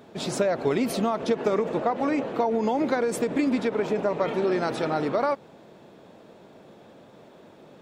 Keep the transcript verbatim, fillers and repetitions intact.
Și să ia coliți, nu acceptă ruptul capului ca un om care este prim vicepreședinte al Partidului Național Liberal.